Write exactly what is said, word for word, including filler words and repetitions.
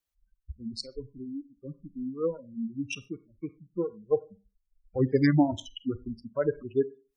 donde se ha constituido en un socio estratégico de negocio. Hoy tenemos los principales proyectos